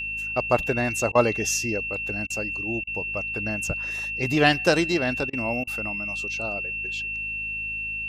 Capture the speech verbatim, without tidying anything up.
appartenenza quale che sia, appartenenza al gruppo, appartenenza, e diventa, ridiventa di nuovo un fenomeno sociale invece.